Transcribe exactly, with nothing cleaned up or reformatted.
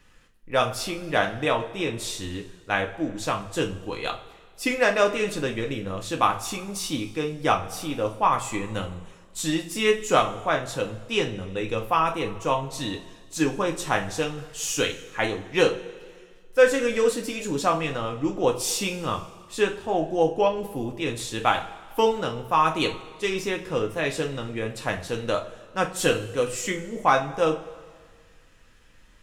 让氢燃料电池来步上正轨啊。氢燃料电池的原理呢，是把氢气跟氧气的化学能直接转换成电能的一个发电装置，只会产生水还有热。在这个优势基础上面呢，如果氢啊是透过光伏电池板、风能发电这一些可再生能源产生的，那整个循环的